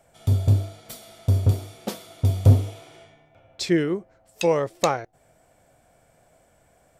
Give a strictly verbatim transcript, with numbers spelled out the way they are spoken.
Two, four, five.